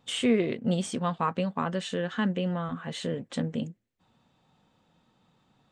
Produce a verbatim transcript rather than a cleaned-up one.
去你喜欢滑冰滑的是旱冰吗？还是真冰？